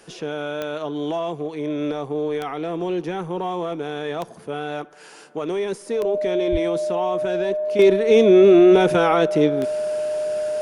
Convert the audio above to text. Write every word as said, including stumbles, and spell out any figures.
شاء الله إنه يعلم الجهر وما يخفى ونيسرك لليسرى فذكر إن نفعت الذكرى